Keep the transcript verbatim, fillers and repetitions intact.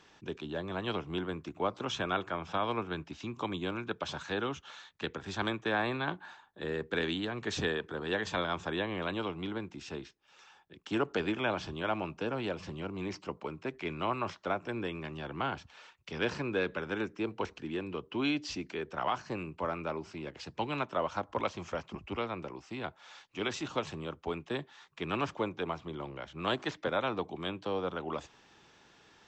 de que ya en el año dos mil veinticuatro se han alcanzado los veinticinco millones de pasajeros que precisamente AENA eh, prevían que se preveía que se alcanzarían en el año dos mil veintiséis. Quiero pedirle a la señora Montero y al señor ministro Puente que no nos traten de engañar más, que dejen de perder el tiempo escribiendo tweets y que trabajen por Andalucía, que se pongan a trabajar por las infraestructuras de Andalucía. Yo le exijo al señor Puente que no nos cuente más milongas. No hay que esperar al documento de regulación